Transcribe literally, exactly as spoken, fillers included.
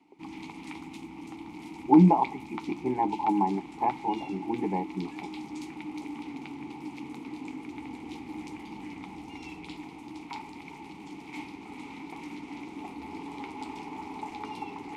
Unbeaufsichtigte Kinder bekommen eine Fresse und einen Hundewelpen geschenkt.